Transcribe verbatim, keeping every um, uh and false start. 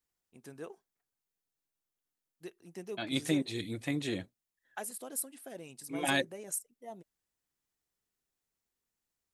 Entendeu? De, entendeu? Ah, entendi, dizer? entendi. As histórias são diferentes, mas, mas... a ideia sempre é a mesma.